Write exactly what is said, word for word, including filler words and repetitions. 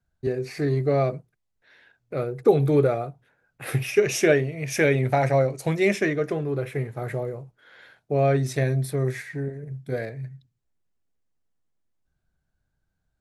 也是一个呃重度的摄摄影摄影发烧友，曾经是一个重度的摄影发烧友。我以前就是对。